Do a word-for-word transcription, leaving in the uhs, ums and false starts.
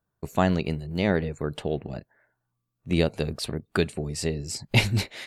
But finally, in the narrative, we're told what the, the sort of good voice is. And